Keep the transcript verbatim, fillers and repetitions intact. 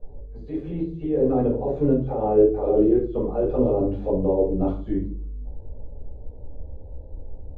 Sie fließt hier in einem offenen Tal parallel zum Alpenrand von Norden nach Süden.